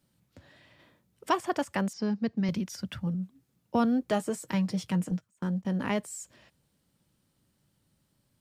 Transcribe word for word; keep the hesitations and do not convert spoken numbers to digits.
Was hat das Ganze mit Maddie zu tun? Und das ist eigentlich ganz interessant, denn als